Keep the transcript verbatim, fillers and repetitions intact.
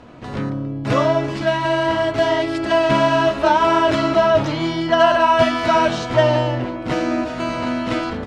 Dunkle Nächte waren immer wieder ein Versteck.